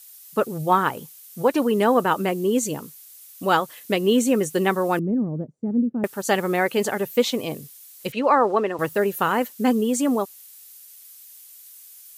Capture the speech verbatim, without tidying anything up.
But why? What do we know about magnesium? Well, magnesium is the number one mineral that seventy-five percent of Americans are deficient in. If you are a woman over thirty-five, magnesium will